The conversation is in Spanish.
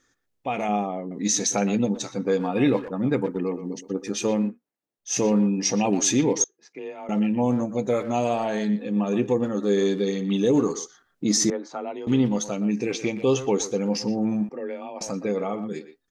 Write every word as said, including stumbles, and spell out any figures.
para, y se está yendo mucha gente de Madrid, lógicamente, porque los, los precios son, son, son abusivos. Es que ahora mismo no encuentras nada en, en Madrid por menos de, de mil euros. Y si el salario mínimo está en mil trescientos, pues tenemos un problema bastante grave.